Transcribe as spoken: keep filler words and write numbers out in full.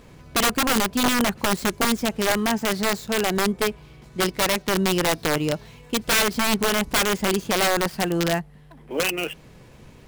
pero que bueno, tiene unas consecuencias que van más allá solamente del carácter migratorio. ¿Qué tal, James? Buenas tardes, Alicia Lago los saluda. Buenas